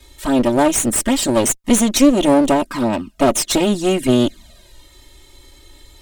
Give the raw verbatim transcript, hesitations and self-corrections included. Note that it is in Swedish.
Find a licensed specialist. Visit Juvederm dot com. That's J U V